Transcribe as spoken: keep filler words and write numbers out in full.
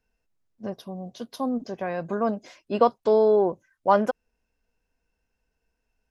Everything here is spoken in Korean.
네, 저는 추천드려요. 물론 이것도 완전